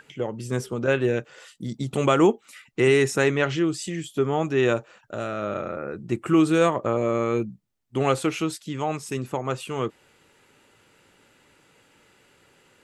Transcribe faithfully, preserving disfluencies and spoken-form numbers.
leur business model, heu, il il tombe à l'eau et ça a émergé aussi justement des, heu heu, des closers, heu, dont la seule chose qu'ils vendent, c'est une formation, heu